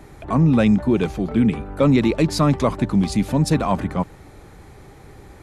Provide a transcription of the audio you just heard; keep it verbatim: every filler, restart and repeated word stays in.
aanlyn kode voldoen nie, kan jy die Uitsaaiklagtekommissie van Suid-Afrika